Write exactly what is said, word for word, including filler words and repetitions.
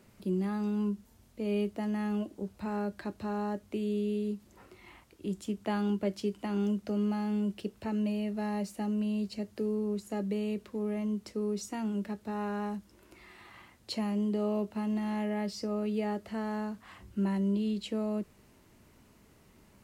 Dinang petanang upakapati ichitang pachitang tumang kipameva sami chatu sabe purantu sangkapa chando panaraso yatha manicho